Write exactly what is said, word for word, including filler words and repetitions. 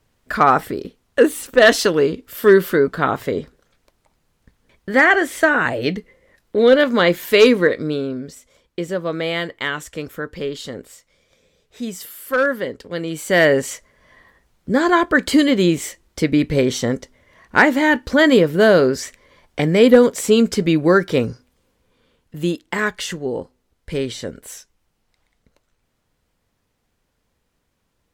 coffee, especially frou-frou coffee. That aside, one of my favorite memes is of a man asking for patience. He's fervent when he says, "Not opportunities to be patient. I've had plenty of those, and they don't seem to be working." The actual patience.